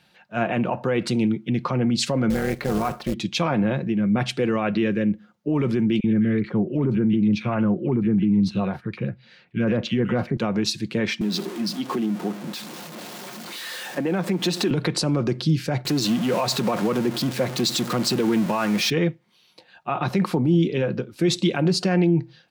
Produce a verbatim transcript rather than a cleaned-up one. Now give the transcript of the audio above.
uh, and operating in, in economies from America right through to China, you know, much better idea than all of them being in America, or all of them being in China, or all of them being in South Africa. You know, that geographic diversification is, is equally important. And then I think just to look at some of the key factors, you, you asked about what are the key factors to consider when buying a share. Uh, I think for me, uh, the, firstly, understanding